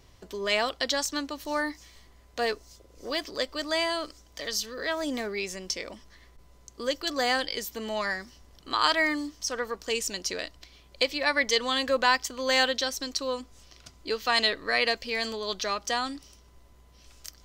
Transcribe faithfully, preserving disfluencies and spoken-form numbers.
layout adjustment before, but with Liquid Layout, there's really no reason to. Liquid Layout is the more modern sort of replacement to it. If you ever did want to go back to the layout adjustment tool, you'll find it right up here in the little drop down.